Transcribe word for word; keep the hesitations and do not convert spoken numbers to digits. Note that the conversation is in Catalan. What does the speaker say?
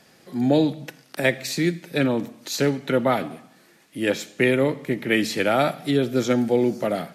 molt èxit en el seu treball i espero que creixerà i es desenvoluparà.